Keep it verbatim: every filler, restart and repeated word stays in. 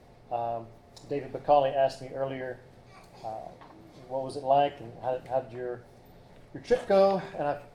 Um, David Bacali asked me earlier, uh, what was it like and how, how did your your trip go? And I